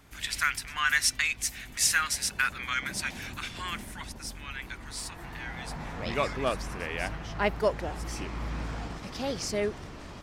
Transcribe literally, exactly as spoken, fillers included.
We're just down to minus eight Celsius at the moment, so a hard frost this morning across southern areas. You got gloves today, yeah? I've got gloves. Okay, so